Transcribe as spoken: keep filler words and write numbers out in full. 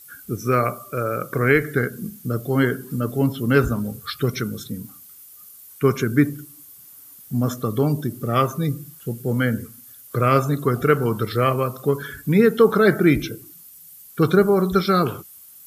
za e, projekte na koje na koncu ne znamo što ćemo s njima. To će biti mastodonti prazni, po meni, prazni koje treba održavati. Ko... Nije to kraj priče, to treba održavati.